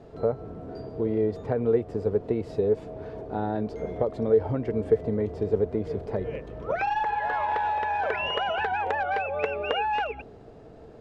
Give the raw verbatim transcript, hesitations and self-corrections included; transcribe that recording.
We use ten litres of adhesive and approximately one hundred fifty metres of adhesive tape.